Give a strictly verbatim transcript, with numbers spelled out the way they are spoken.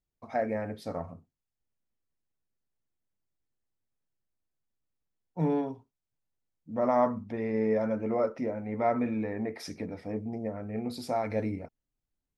حاجة يعني بصراحة. مم. بلعب آه، أنا دلوقتي يعني بعمل ميكس كده فاهمني، يعني نص ساعة جري يعني.